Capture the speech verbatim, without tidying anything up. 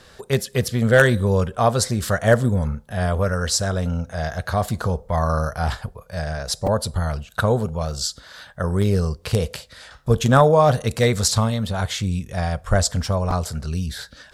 It's it's been very good, obviously, for everyone, uh, whether they're selling a, a coffee cup or a, a sports apparel. COVID was a real kick. But you know what? It gave us time to actually uh, press Control Alt and Delete